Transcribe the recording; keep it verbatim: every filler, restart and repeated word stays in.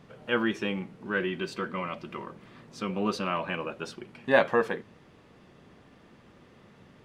everything ready to start going out the door. So Melissa and I will handle that this week. Yeah, perfect.